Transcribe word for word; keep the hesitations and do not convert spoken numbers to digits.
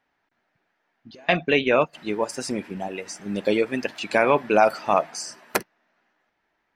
Ya en playoffs llegó hasta semifinales, donde cayó frente a Chicago Black Hawks.